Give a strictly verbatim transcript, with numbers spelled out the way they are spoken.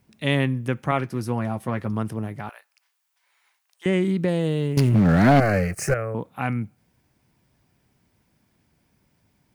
and the product was only out for like a month when I got it. Yay, eBay! All right. So I'm